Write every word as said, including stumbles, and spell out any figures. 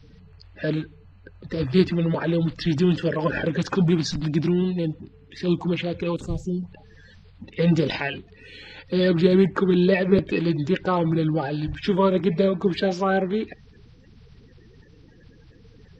هل تأذيتوا من المعلم وتريدون تفرغون حركتكم بيه بس تقدرون يعني يسوي لكم مشاكل أو تخافون؟ عندي الحل. جايب لكم لعبة الانتقام من المعلم. شوفوا أنا قدامكم شو صاير بي.